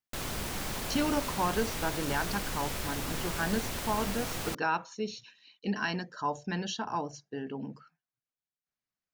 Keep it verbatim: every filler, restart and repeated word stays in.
Theodor Cordes war gelernter Kaufmann und Johannes Cordes begab sich in eine kaufmännische Ausbildung.